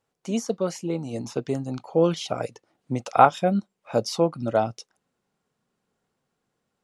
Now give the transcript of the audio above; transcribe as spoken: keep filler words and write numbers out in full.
Diese Buslinien verbinden Kohlscheid mit Aachen, Herzogenrath.